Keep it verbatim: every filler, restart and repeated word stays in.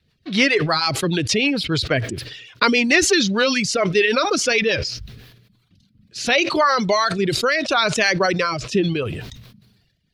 get it, Rob, from the team's perspective. I mean, this is really something, and I'm going to say this. Saquon Barkley, the franchise tag right now is ten million dollars.